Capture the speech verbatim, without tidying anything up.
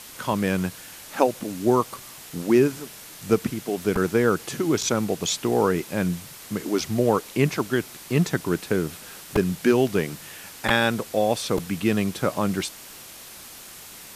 come in, help work with the people that are there to assemble the story, and it was more integrat- integrative than building, and also beginning to understand